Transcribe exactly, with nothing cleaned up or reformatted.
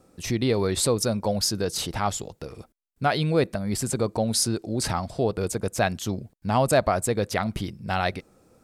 去列为受赠公司的其他所得。那因为等于是这个公司无偿获得这个赞助，然后再把这个奖品拿来给